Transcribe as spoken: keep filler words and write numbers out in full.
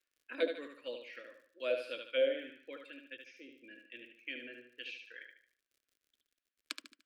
Agriculture was a very important achievement in human history.